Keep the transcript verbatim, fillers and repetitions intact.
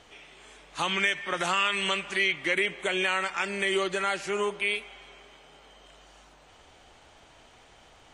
हमने प्रधानमंत्री गरीब कल्याण अन्न योजना शुरू की।